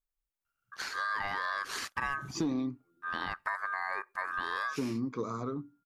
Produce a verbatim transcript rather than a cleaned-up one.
Sim. Sim, claro.